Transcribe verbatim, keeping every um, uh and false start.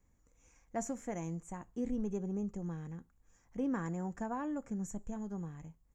La sofferenza, irrimediabilmente umana, rimane un cavallo che non sappiamo domare,